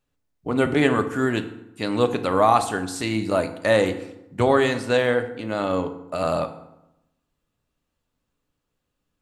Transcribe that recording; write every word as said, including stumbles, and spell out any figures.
when they're being recruited, can look at the roster and see like, hey, Dorian's there, you know, uh,